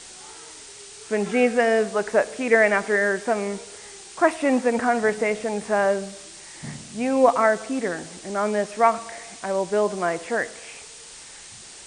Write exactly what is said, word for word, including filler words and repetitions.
When Jesus looks at Peter and after some questions and conversation says, "You are Peter, and on this rock I will build my church."